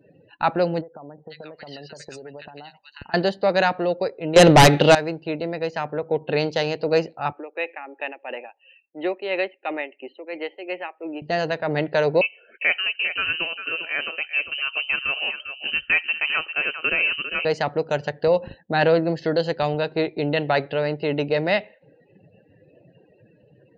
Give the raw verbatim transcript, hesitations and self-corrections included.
आप लोग मुझे कमेंट सेक्शन में कमेंट करके जरूर बताना। और दोस्तों अगर आप लोगों को Indian bike driving three D में गाइस आप लोग को ट्रेन चाहिए तो गाइस आप लोग को एक काम करना पड़ेगा, जो कि है गाइस कमेंट की। सो गाइस जैसे गाइस आप लोग जितना ज्यादा कमेंट करोगे गाइस आप लोग कर सकते हो। मैं रोहित गेम स्टूडियो से कहूंगा कि Indian bike driving three D game में